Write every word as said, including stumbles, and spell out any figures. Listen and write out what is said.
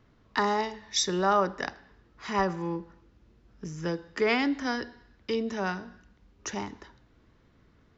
I should have the great interest